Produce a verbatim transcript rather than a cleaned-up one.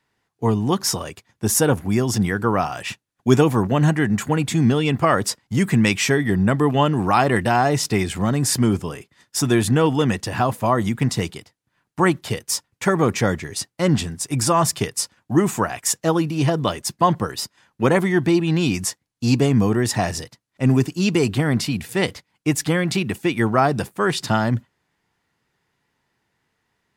or looks like the set of wheels in your garage. With over one hundred twenty-two million parts, you can make sure your number one ride or die stays running smoothly, so there's no limit to how far you can take it. Brake kits, turbochargers, engines, exhaust kits, roof racks, L E D headlights, bumpers, whatever your baby needs, eBay Motors has it. And with eBay Guaranteed Fit, it's guaranteed to fit your ride the first time,